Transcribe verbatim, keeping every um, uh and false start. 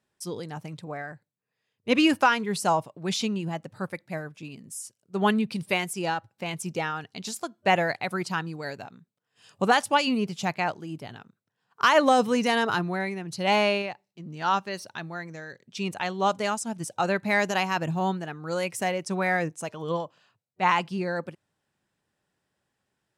absolutely nothing to wear. Maybe you find yourself wishing you had the perfect pair of jeans, the one you can fancy up, fancy down, and just look better every time you wear them. Well, that's why you need to check out Lee Denim. I love Lee Denim. I'm wearing them today in the office. I'm wearing their jeans. I love, they also have this other pair that I have at home that I'm really excited to wear. It's like a little baggier, but